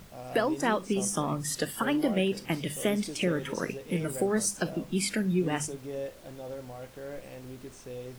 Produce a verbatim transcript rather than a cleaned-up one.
belt out these songs to find a mate and defend territory in the forests of the eastern U S. So get another marker, and we could say